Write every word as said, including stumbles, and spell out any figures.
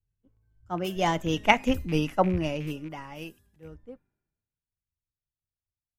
Còn bây giờ thì các thiết bị công nghệ hiện đại được tiếp